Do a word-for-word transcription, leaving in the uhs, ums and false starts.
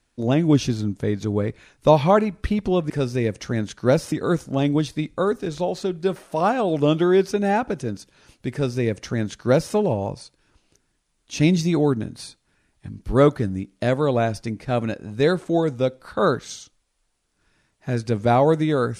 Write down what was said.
languishes and fades away. The hardy people, because they have transgressed the earth, languish. The earth is also defiled under its inhabitants, because they have transgressed the laws, changed the ordinance, and broken the everlasting covenant. Therefore the curse has devoured the earth,